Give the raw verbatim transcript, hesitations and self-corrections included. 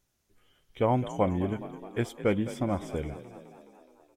quarante-trois mille Espaly-Saint-Marcel